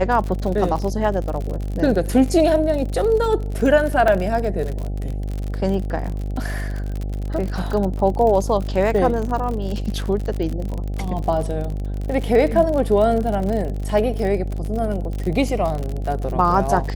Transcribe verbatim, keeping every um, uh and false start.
제가 보통 네. 다 나서서 해야 되더라고요. 네. 그러니까 둘 중에 한 명이 좀 더 덜한 사람이 하게 되는 것 같아. 그니까요. 가끔은 버거워서 계획하는 네. 사람이 좋을 때도 있는 것 같아요. 아, 맞아요. 근데 계획하는 걸 좋아하는 사람은 자기 계획에 벗어나는 거 되게 싫어한다더라고요. 맞아.